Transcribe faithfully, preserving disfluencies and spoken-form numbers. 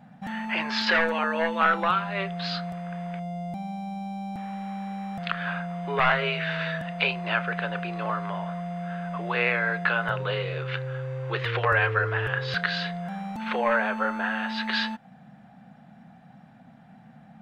And so are all our lives. Life ain't never gonna be normal. We're gonna live with forever masks. Forever masks.